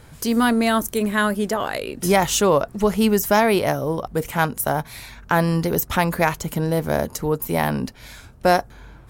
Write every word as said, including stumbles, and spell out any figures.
Do you mind me asking how he died? Yeah, sure. Well, he was very ill with cancer, and it was pancreatic and liver towards the end. But